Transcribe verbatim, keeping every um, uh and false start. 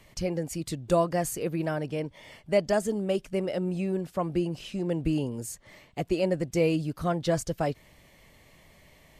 tendency to dog us every now and again, that doesn't make them immune from being human beings. At the end of the day, you can't justify